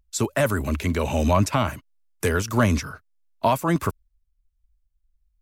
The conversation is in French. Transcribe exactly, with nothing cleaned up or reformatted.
so everyone can go home on time. There's Grainger, offering